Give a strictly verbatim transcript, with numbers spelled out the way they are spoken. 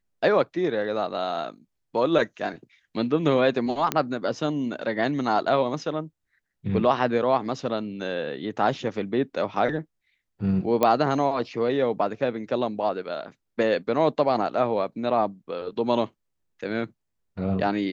ايوه كتير يا جدع ده. بقول لك يعني من ضمن هواياتي، ما هو احنا بنبقى سن راجعين من على القهوه مثلا، كل امم. واحد يروح مثلا آه، يتعشى في البيت او حاجه، امم. وبعدها نقعد شويه، وبعد كده بنكلم بعض بقى، ب- بنقعد طبعا على القهوه بنلعب دومنه. تمام. اه. يعني